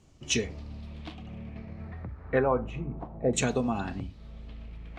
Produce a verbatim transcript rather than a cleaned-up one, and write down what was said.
G. E l'oggi è già domani.